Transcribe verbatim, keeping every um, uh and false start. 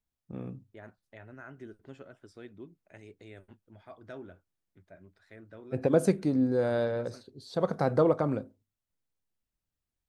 مم. يعني يعني انا عندي ال اتناشر الف سايت دول، هي هي محا... دوله. انت متخيل دوله؟ انت ماسك ال- عندي مثلا الشبكه بتاعت الدوله كامله.